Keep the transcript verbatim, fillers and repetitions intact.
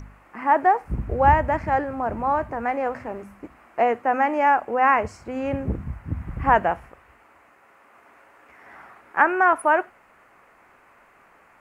هدف ودخل مرماه تمانية وعشرين هدف. أما فرق